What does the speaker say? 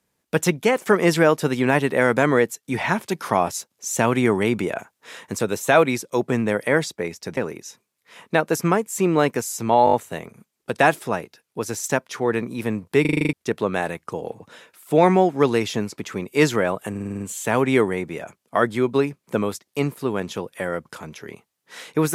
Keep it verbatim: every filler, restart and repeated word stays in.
But to get from Israel to the United Arab Emirates, you have to cross Saudi Arabia. And so the Saudis opened their airspace to the Israelis. Now, this might seem like a small thing, but that flight was a step toward an even bigger diplomatic goal: formal relations between Israel and Saudi Arabia, arguably the most influential Arab country. It was